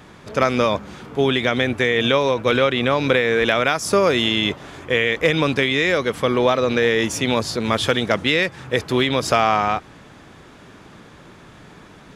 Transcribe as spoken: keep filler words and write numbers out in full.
Mostrando públicamente el logo, color y nombre del abrazo, y eh, en Montevideo, que fue el lugar donde hicimos mayor hincapié, estuvimos a